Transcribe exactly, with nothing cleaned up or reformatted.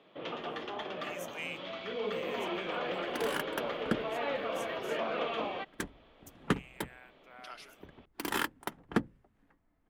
Beasley is and uh,